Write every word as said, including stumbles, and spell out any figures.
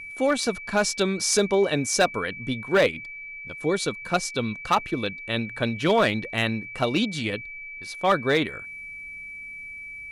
Force of custom simple and separate be great. The force of custom copulate and conjoined and collegiate is far greater.